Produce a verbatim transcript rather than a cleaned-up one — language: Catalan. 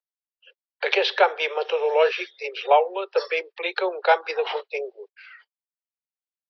Aquest canvi metodològic dins l'aula també implica un canvi de continguts.